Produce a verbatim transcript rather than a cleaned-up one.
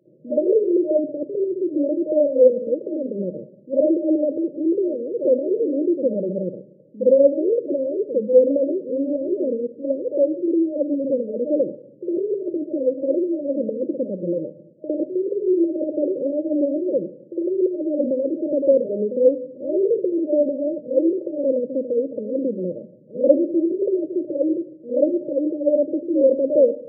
உடல்நலம் பட்டணத்துக்கு நெருக்கடியாளர்களை சார்ந்துள்ளது. இரண்டாம் இடத்தில் இந்தியாவை தொடர்ந்து நீடித்து வருகிறது. Brazil, France, Germany, England, Russia, தென்கொரியா உள்ளிட்ட நாடுகளில் கொரோனா தொற்றால் கடுமையாக பாதிக்கப்பட்டுள்ளன. தற்போதைய நிலவரப்படி உலகம் முழுவதும் கொரோனாவால் பாதிக்கப்பட்டோர் எண்ணிக்கை ஐம்பத்தி ஏழு கோடிகள் ஐம்பத்தி ஆறு லட்சத்தை தாண்டியுள்ளது. அறுபத்தி இரண்டு லட்சத்தி அறுபத்தி ஐந்தாயிரத்துக்கும் மேற்பட்டோர்